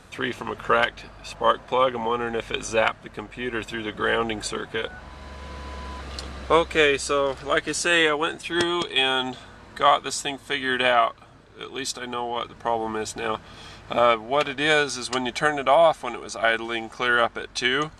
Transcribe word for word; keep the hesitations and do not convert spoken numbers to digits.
Three from a cracked spark plug. I'm wondering if it zapped the computer through the grounding circuit. Okay, so like I say, I went through and got this thing figured out. At least I know what the problem is now. Uh, what it is is when you turn it off when it was idling clear up at two,